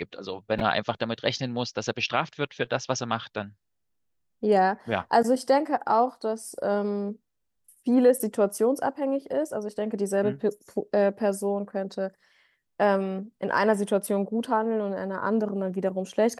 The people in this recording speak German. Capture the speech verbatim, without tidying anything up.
gibt. Also wenn er einfach damit rechnen muss, dass er bestraft wird für das, was er macht, dann Ja, ja. also ich denke auch, dass ähm, vieles situationsabhängig ist. Also ich denke, dieselbe Hm. Pe po- äh, Person könnte ähm, in einer Situation gut handeln und in einer anderen dann wiederum schlecht.